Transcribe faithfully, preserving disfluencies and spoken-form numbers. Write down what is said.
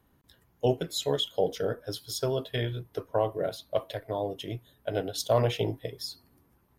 Open source culture has facilitated the progress of technology at an astonishing pace.